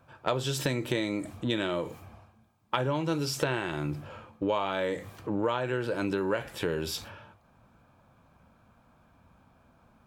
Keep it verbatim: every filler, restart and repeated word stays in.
I was just thinking, you know, I don't understand why writers and directors